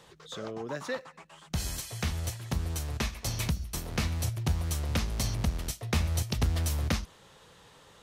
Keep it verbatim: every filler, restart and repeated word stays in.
So that's it.